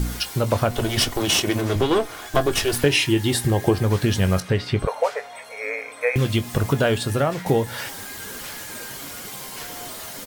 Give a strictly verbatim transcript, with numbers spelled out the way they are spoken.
набагато раніше, коли ще війни не було. Мабуть, через те, що я дійсно кожного тижня на сесії проходять, і я іноді прокидаюся зранку,